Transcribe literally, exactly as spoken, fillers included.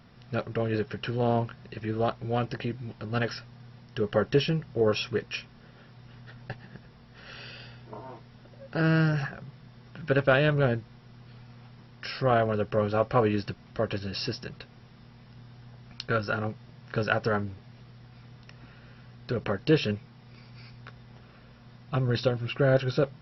No, don't use it for too long. If you want to keep Linux, do a partition or a switch. uh, but if I am going to try one of the pros, I'll probably use the partition assistant, because I don't. Because after I'm do a partition, I'm restarting from scratch. Except